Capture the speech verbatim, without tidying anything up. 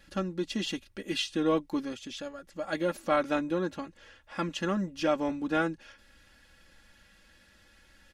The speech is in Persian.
تان به چه شکل به اشتراک گذاشته شود و اگر فرزندانتان همچنان جوان بودند